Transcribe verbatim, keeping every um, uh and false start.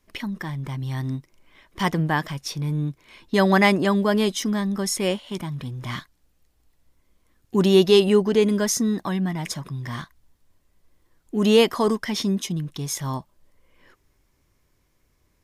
평가한다면 받은 바 가치는 영원한 영광에 중한 것에 해당된다. 우리에게 요구되는 것은 얼마나 적은가? 우리의 거룩하신 주님께서